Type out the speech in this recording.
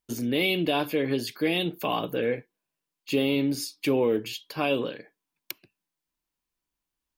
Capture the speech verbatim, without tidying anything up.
It was named after his grandfather, James George Tyler.